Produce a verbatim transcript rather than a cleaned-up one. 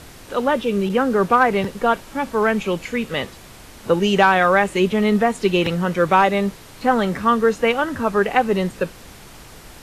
alleging the younger Biden got preferential treatment. The lead I R S agent investigating Hunter Biden telling Congress they uncovered evidence the